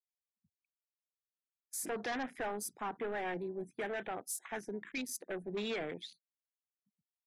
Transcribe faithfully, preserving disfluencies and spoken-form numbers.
Sildenafil's popularity with young adults has increased over the years.